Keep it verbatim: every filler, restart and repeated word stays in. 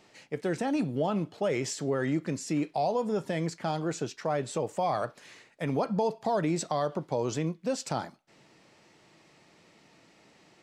If there's any one place where you can see all of the things Congress has tried so far and what both parties are proposing this time.